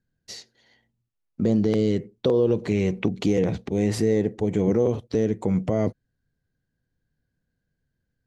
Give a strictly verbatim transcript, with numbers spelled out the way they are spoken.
Vende todo lo que tú quieras. Puede ser pollo broster con papa